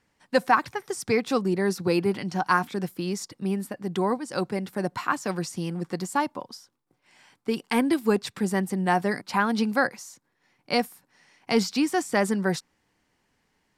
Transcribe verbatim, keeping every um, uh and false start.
The fact that the spiritual leaders waited until after the feast means that the door was opened for the Passover scene with the disciples, the end of which presents another challenging verse. If, as Jesus says in verse